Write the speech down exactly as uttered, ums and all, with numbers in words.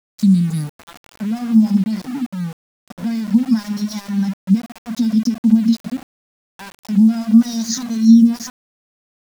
inimréew loolu moom doyagul doyagul maa ngi ñaan nag bépp autorité bu ma dégg nga maye xale yi nga